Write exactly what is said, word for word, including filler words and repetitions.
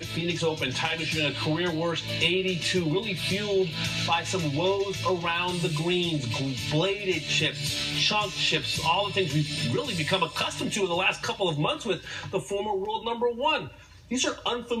Phoenix Open, Tiger shooting a career worst eighty-two, really fueled by some woes around the greens, bladed chips, chunk chips, all the things we've really become accustomed to in the last couple of months with the former world number one. These are unfamiliar.